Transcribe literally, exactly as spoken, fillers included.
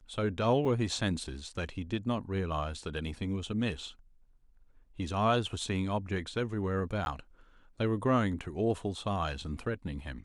So dull were his senses that he did not realize that anything was amiss. His eyes were seeing objects everywhere about. They were growing to awful size and threatening him.